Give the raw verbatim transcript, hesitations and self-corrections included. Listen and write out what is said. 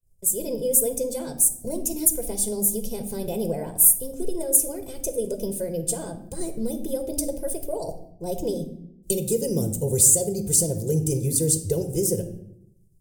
You didn't use LinkedIn Jobs. LinkedIn has professionals you can't find anywhere else, including those who aren't actively looking for a new job, but might be open to the perfect role, like me. In a given month, over seventy percent of LinkedIn users don't visit them.